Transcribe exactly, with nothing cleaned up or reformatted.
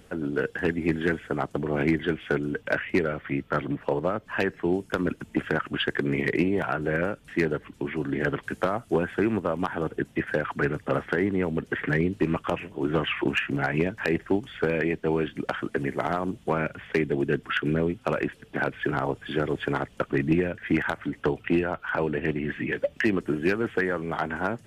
هذه الجلسة نعتبرها هي الجلسة الأخيرة في إطار المفاوضات، حيث تم الاتفاق بشكل نهائي على زيادة في الأجور لهذا القطاع، وسيمضى محضر اتفاق بين الطرفين يوم الاثنين بمقر وزارة الشؤون الاجتماعية، حيث سيتواجد الأخ الأمين العام والسيدة وداد بوشماوي رئيس اتحاد الصناعة والتجارة والصناعة التقليدية في حفل التوقيع حول هذه الزيادة. قيمة الزيادة سيعلن عنها